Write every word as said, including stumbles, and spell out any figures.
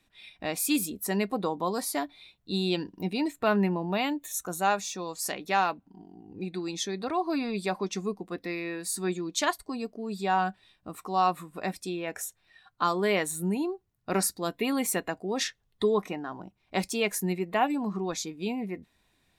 Сізі це не подобалося, і він в певний момент сказав, що все, я йду іншою дорогою, я хочу викупити свою частку, яку я вклав в еф ті екс, але з ним розплатилися також токенами. еф ті екс не віддав йому гроші, він від...